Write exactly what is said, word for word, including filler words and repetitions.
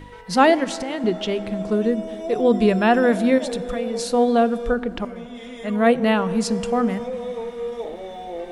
As I understand it, Jake concluded, it will be a matter of years to pray his soul out of purgatory, and right now he's in torment.